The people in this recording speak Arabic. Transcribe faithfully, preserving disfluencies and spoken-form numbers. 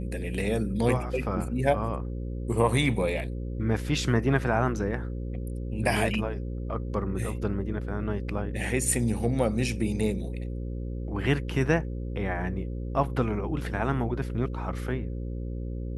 جدا، اللي هي النايت لايف تحفة فيها اه. رهيبه يعني. مفيش مدينة في العالم زيها. ده النايت حقيقي. لايف أكبر من أفضل مدينة في العالم نايت لايف. تحس ان هما مش بيناموا يعني. وغير كده يعني أفضل العقول في العالم موجودة في نيويورك حرفيا.